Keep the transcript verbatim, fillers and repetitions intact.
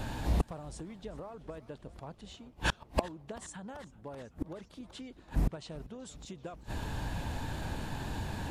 فرانسوي جنرال باید دلته پاتې شي او دا سند باید ورکړي چې بشردوست چې دا